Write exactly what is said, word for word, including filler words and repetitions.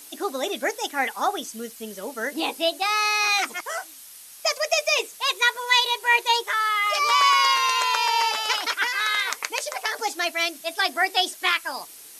A cool belated birthday card always smooths things over. Yes, it does! That's what this is! It's a belated birthday card! Yay! Mission accomplished, my friend. It's like birthday spackle.